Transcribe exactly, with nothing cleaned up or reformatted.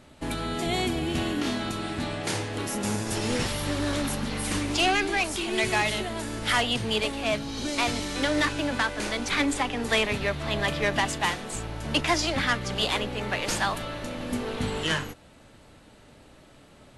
Do you remember in kindergarten how you'd meet a kid and know nothing about them, then ten seconds later you were playing like you were best friends? Because you didn't have to be anything but yourself. Yeah.